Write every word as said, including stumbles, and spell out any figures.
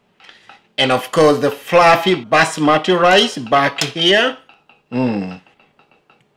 And of course the fluffy basmati rice back here. Mm.